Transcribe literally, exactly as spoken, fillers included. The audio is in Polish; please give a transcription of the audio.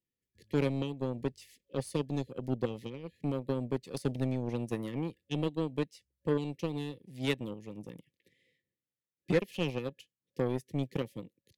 które mogą być w osobnych obudowach, mogą być osobnymi urządzeniami, a mogą być połączone w jedno urządzenie. Pierwsza rzecz to jest mikrofon,